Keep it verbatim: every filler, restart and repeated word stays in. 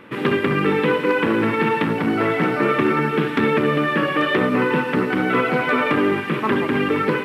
Vamos allá.